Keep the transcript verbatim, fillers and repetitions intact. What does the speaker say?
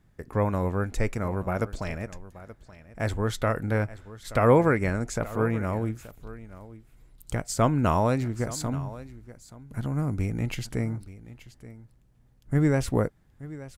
grown over and taken over by the planet, as we're starting to start over again, except for, you know, we've got some knowledge, we've got some, I don't know, it'd be an interesting, maybe that's what, maybe that's